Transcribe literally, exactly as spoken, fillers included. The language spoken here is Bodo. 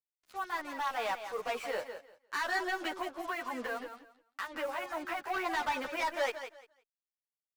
सनानि मालाया खुरबायसो आरो नों बेखौ गुबै बुंदों आं बेवहाय नंखाय गहेना बायनो फैयाखै